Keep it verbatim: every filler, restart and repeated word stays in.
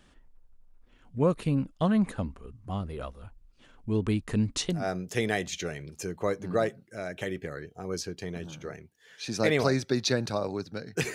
Working unencumbered by the other will be continued. Um, teenage dream, to quote the great uh, Katy Perry. I was her teenage yeah. dream. She's like, anyway. Please be Gentile with me.